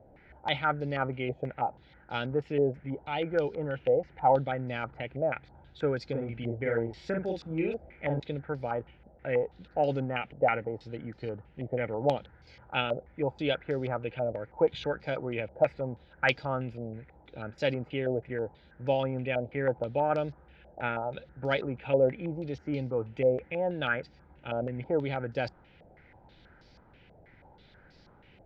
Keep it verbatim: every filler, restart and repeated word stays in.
I have the navigation up. Um, this is the I G O interface powered by Navteq Maps. So it's going to be very simple to use, and it's going to provide a, all the map databases that you could you could ever want. Uh, you'll see up here we have the kind of our quick shortcut where you have custom icons and um, settings here with your volume down here at the bottom. Um, brightly colored, easy to see in both day and night. Um, and here we have a desk